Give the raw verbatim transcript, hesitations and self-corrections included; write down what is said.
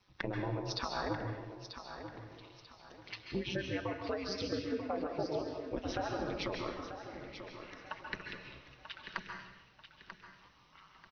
In a moment's time, we should be able to place three fiber pole with a Saturn controller.